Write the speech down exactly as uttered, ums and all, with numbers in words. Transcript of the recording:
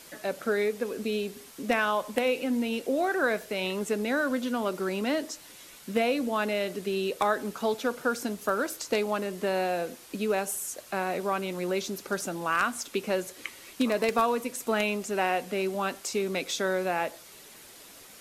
approved. That would be now they in the order of things in their original agreement. They wanted the art and culture person first. They wanted the U S uh, Iranian relations person last because, you know, they've always explained that they want to make sure that